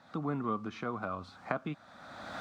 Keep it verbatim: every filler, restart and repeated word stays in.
the window of the show house. Happy